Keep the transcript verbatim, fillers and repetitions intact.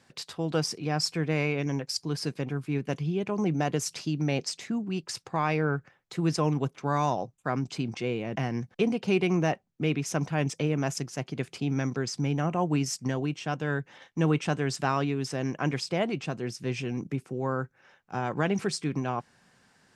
told us yesterday in an exclusive interview that he had only met his teammates two weeks prior to his own withdrawal from Team J, and indicating that maybe sometimes A M S executive team members may not always know each other, know each other's values, and understand each other's vision before uh, running for student office.